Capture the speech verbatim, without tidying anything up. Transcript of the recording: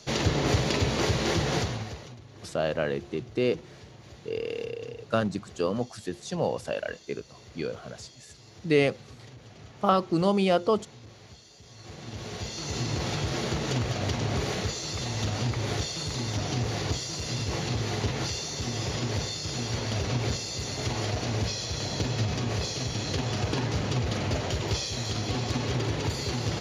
抑えられてて、えー、眼軸長も屈折視も抑えられているというような話です。で、パークのみやと